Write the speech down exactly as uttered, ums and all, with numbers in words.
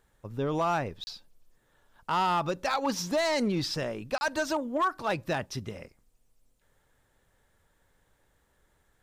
of their lives. Ah, but that was then, you say. God doesn't work like that today.